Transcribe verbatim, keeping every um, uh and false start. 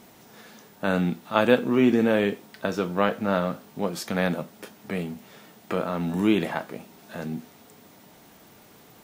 and I don't really know as of right now what it's going to end up being, but I'm really happy. And